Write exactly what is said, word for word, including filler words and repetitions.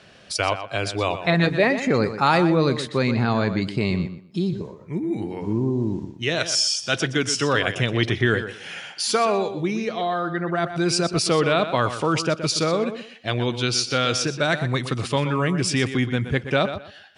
South as well. And eventually, I will explain how I became Igor. Ooh. Ooh. Yes, that's a good story. I can't wait to hear it. So we are going to wrap this episode up, our first episode, and we'll just uh, sit back and wait for the phone to ring to see if we've been picked up.